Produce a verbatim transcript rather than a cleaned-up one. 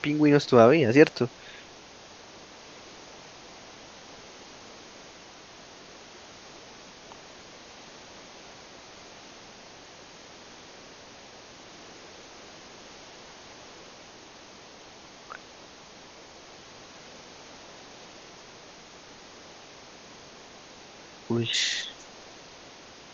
pingüinos todavía, ¿cierto? Uy.